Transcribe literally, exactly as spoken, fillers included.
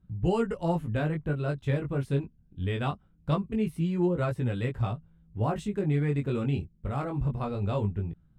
Board of డైరెక్టర్ల chairperson లేదా company CEO రాసిన లేఖ వార్షిక నివేదికలోని ప్రారంభ భాగంగా ఉంటుంది.